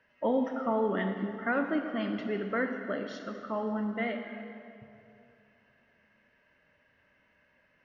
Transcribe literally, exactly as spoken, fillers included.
Old Colwyn can proudly claim to be the birthplace of Colwyn Bay.